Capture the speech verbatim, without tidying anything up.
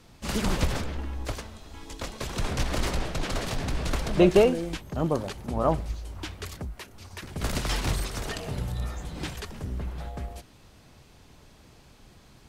Deitei. Caramba, velho. Moral.